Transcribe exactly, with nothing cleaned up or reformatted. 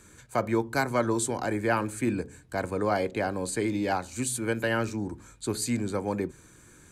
Fabio Carvalho sont arrivés en file. Carvalho a été annoncé il y a juste vingt et un jours, sauf si nous avons des